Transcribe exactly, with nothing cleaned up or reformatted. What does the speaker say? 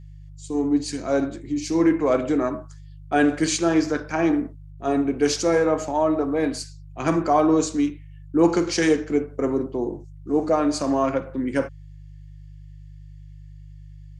So which he showed it to Arjuna, and Krishna is the time and the destroyer of all the wells. Aham kalosmi lokakshaya krit pravurto lokan samahartum iha.